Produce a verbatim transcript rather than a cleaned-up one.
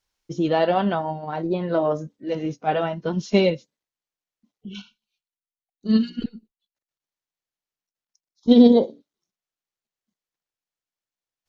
suicidaron o alguien los les disparó, entonces, mm, sí,